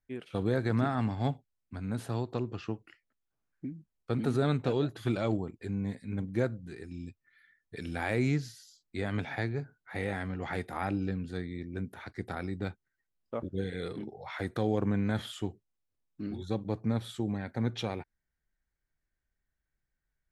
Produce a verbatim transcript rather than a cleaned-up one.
خير. طب يا جماعة، ما هو ما الناس اهو طالبة شغل. مم. فانت مم. زي ما انت لا لا. قلت في الاول ان ان بجد اللي, اللي عايز يعمل حاجة هيعمل وهيتعلم زي اللي انت حكيت عليه ده، صح. مم. و- وهيطور من نفسه مم. ويظبط نفسه وما يعتمدش على